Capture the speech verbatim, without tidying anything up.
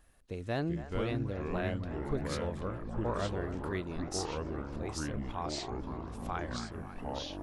They then they put in their lead, quicksilver, or other ingredients, and place their pot upon the fire.